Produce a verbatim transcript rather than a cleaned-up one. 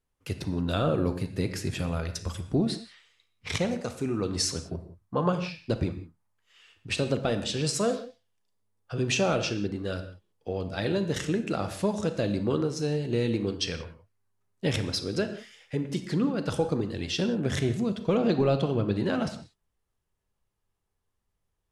כתמונה, לא כטקסט, אפשר להריץ בחיפוש. חלק אפילו לא נסרקו, ממש דפים. בשנת אלפיים ושש עשרה, הממשל של מדינת רוד איילנד החליט להפוך את הלימון הזה ללימונצ'לו. איך הם עשו את זה? הם תיקנו את החוק המנהלי שלהם וחייבו את כל הרגולטורים במדינה לעשות.